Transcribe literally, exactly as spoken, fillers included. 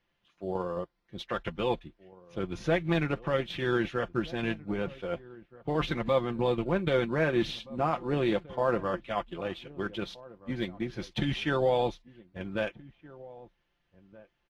for constructability. So the segmented approach here is represented with a portion above and below the window in red is not really a part of our calculation. We're just using these as two shear walls, and that